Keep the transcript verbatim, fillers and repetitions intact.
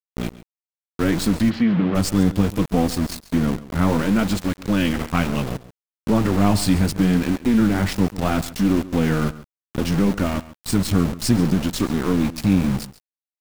right? So D C's been wrestling and playing football since, you know, however, and not just like playing at a high level. Ronda Rousey has been an international class judo player, a judoka, since her single digits, certainly early teens.